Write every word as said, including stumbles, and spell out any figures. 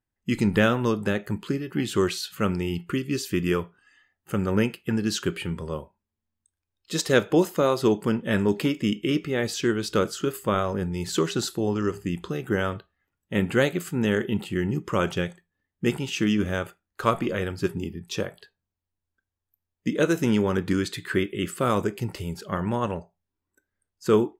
You can download that completed resource from the previous video from the link in the description below. Just have both files open and locate the A P I service.swift file in the sources folder of the Playground and drag it from there into your new project, making sure you have copy items if needed checked. The other thing you want to do is to create a file that contains our model. So